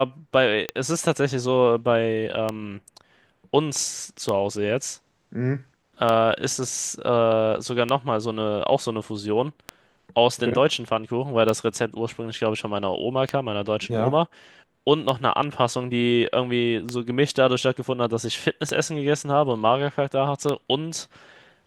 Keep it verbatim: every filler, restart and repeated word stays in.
Aber bei, es ist tatsächlich so, bei ähm, uns zu Hause jetzt, Mhm. äh, ist es äh, sogar nochmal so eine, auch so eine Fusion aus den Okay. deutschen Pfannkuchen, weil das Rezept ursprünglich, glaube ich, von meiner Oma kam, meiner deutschen Ja. Oma. Und noch eine Anpassung, die irgendwie so gemischt dadurch stattgefunden hat, dass ich Fitnessessen gegessen habe und Magerquark da hatte. Und